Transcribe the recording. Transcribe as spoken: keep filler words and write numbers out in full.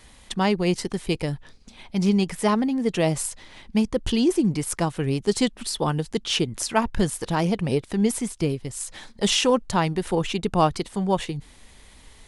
my way to the figure, and in examining the dress, made the pleasing discovery that it was one of the chintz wrappers that I had made for Missus Davis a short time before she departed from Washington.